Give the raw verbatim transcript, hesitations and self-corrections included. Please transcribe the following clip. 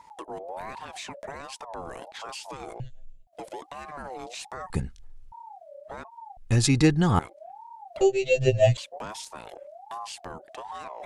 It would not have surprised the boy just then if the animal had spoken. But as he did not, Toby did the next best thing and spoke to him.